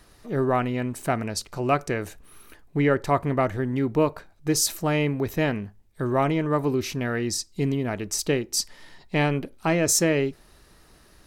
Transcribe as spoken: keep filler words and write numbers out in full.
Iranian Feminist Collective. We are talking about her new book, This Flame Within, Iranian Revolutionaries in the United States. And I S A